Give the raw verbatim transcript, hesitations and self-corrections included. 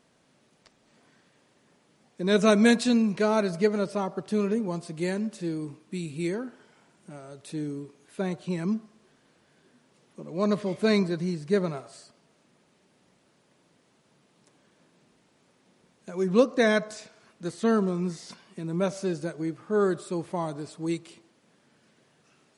And as I mentioned, God has given us opportunity once again to be here, uh, to thank Him for the wonderful things that He's given us. Now, we've looked at the sermons and the messages that we've heard so far this week.